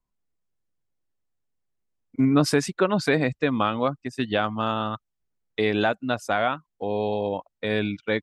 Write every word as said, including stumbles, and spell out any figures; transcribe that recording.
No sé si conoces este manga que se llama el Atna Saga o el Red